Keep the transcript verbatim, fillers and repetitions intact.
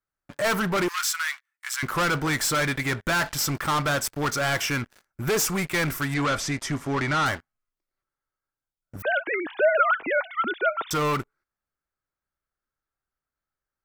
Everybody listening is incredibly excited to get back to some combat sports action this weekend for U F C two forty-nine. This episode